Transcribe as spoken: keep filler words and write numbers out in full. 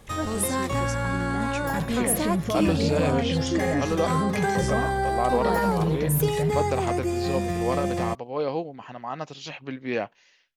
قال له ازاي يا باشا؟ قال له لا طلع له ورقه العربيه، اتفضل حضرتك الظابط الورق بتاع بابايا اهو، ما احنا معانا تصريح بالبيع.